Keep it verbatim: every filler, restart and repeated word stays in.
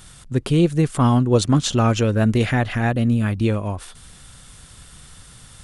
The cave they found was much larger than they had had any idea of.